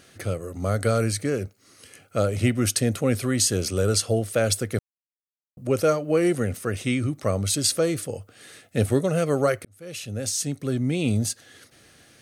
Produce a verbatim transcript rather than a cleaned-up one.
cover. My God is good. Uh, Hebrews ten twenty-three says, let us hold fast the confession without wavering, for he who promised is faithful. And if we're going to have a right confession, that simply means